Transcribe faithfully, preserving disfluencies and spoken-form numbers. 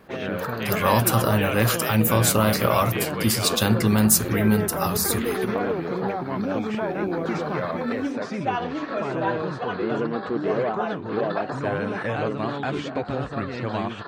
Der Rat hat eine recht einfallsreiche Art, dieses Gentlemen's Agreement auszulegen.